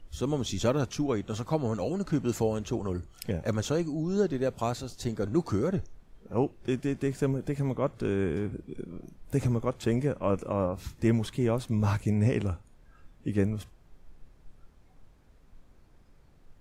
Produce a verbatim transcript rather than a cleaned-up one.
så må man sige, så er der tur i den, og så kommer man ovenikøbet foran to nul. Ja. Er man så ikke ude af det der pres og tænker, nu kører det? Jo, det, det, det, det, kan man godt, øh, det kan man godt tænke, og, og det er måske også marginaler igen.